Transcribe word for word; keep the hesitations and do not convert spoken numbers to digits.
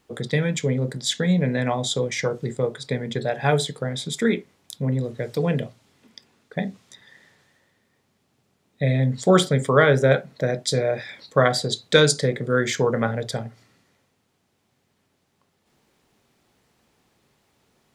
focused image when you look at the screen, and then also a sharply focused image of that house across the street when you look out the window. Okay. And fortunately for us, that, that uh, process does take a very short amount of time.